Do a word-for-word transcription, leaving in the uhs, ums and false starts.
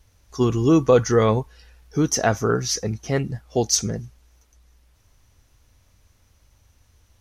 include Lou Boudreau, Hoot Evers, and Ken Holtzman.